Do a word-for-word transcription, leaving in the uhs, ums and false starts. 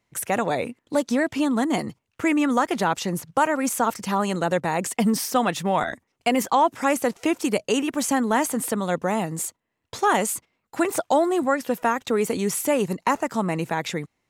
Getaway, like European linen, premium luggage options, buttery soft Italian leather bags, and so much more. And is all priced at fifty to eighty percent less than similar brands. Plus, Quince only works with factories that use safe and ethical manufacturing.